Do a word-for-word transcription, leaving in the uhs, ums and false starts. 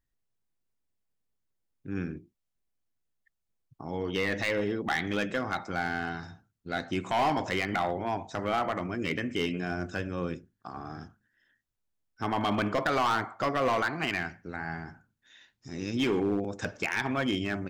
Ừ. Ồ, vậy là theo các bạn lên kế hoạch là là chịu khó một thời gian đầu đúng không? Sau đó bắt đầu mới nghĩ đến chuyện ờ, thuê người. Ờ. Không mà mà mình có cái lo có cái lo lắng này nè là ví dụ thịt chả không nói gì nha,